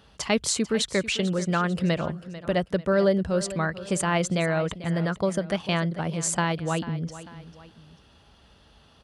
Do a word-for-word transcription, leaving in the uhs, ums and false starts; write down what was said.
Typed superscription was non-committal, but at the Berlin postmark his eyes narrowed and the knuckles of the hand by his side whitened.